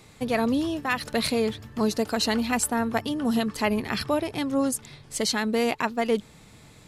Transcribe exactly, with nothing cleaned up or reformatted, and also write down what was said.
گرامی وقت بخیر، مژده کاشانی هستم و این مهمترین اخبار امروز سه‌شنبه اول